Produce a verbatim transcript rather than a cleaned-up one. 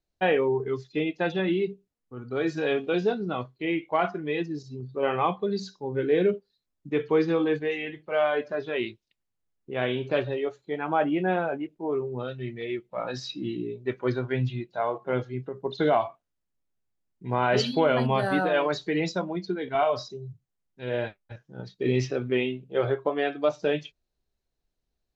É, eu, eu fiquei em Itajaí por dois, eh, dois anos, não, fiquei quatro meses em Florianópolis com o veleiro, depois eu levei ele para Itajaí. E aí em Itajaí eu fiquei na Marina ali por um ano e meio quase, e depois eu vendi e tal para vir para Portugal. Mas, pô, Bem é uma vida, é uma legal. experiência muito legal, assim, é é uma experiência bem, eu recomendo bastante.